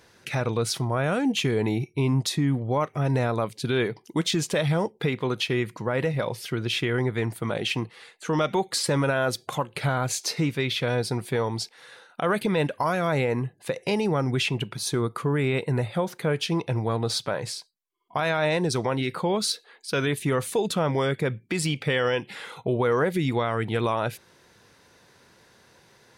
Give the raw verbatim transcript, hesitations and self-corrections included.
catalyst for my own journey into what I now love to do, which is to help people achieve greater health through the sharing of information through my books, seminars, podcasts, T V shows and films. I recommend I I N for anyone wishing to pursue a career in the health coaching and wellness space. I I N is a one-year course, so that if you're a full-time worker, busy parent, or wherever you are in your life,